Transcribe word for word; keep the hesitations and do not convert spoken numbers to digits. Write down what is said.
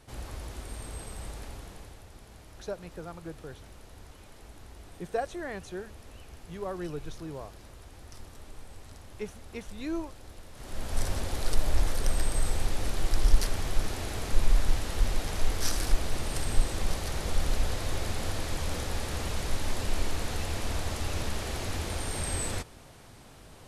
Accept me because I'm a good person. If that's your answer, you are religiously lost. If, if you...